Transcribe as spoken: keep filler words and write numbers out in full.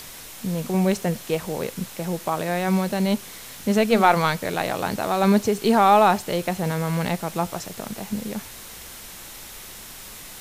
niin kuin muistan, että kehuu, kehuu paljon ja muuta, niin, niin sekin varmaan kyllä jollain tavalla. Mutta siis ihan ala-asteikäisenä mä mun ekat lapaset on tehnyt jo.